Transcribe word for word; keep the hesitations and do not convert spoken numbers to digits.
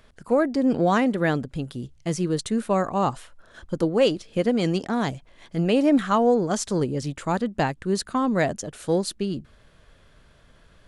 The cord didn't wind around the pinky, as he was too far off, but the weight hit him in the eye and made him howl lustily as he trotted back to his comrades at full speed.